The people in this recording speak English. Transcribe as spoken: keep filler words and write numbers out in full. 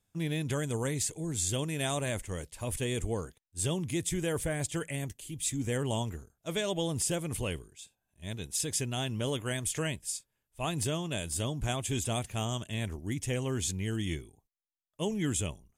Zoning in during the race or zoning out after a tough day at work, Zone gets you there faster and keeps you there longer. Available in seven flavors and in six and nine milligram strengths. Find Zone at zone pouches dot com and retailers near you. Own your Zone.